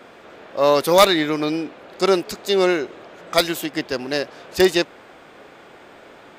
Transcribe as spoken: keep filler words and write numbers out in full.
어, 조화를 이루는 그런 특징을 가질 수 있기 때문에 저희 제